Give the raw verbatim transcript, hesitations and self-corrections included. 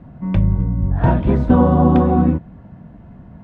Aquí estoy.